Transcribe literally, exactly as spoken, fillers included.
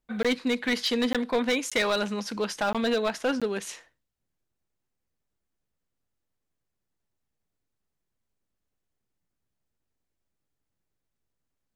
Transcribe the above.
Britney e Christina já me convenceu. Elas não se gostavam, mas eu gosto das duas.